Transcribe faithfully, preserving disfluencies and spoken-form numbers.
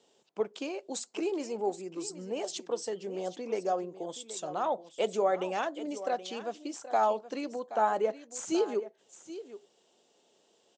Porque os crimes envolvidos neste procedimento ilegal e inconstitucional é de ordem administrativa, fiscal, tributária, civil.